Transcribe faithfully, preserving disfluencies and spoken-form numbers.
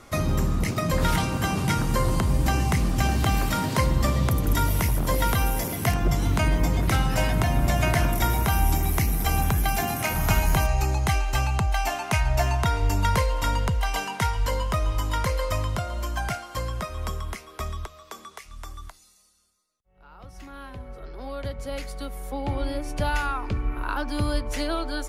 Takes to fool this town. I'll do it till the